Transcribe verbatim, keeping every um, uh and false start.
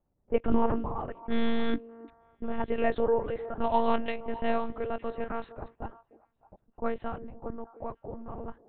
Eikö normaali? Mm. Vähän silleen surullista. No on, ja se on kyllä tosi raskasta, kun ei saa niinku nukkua kunnolla.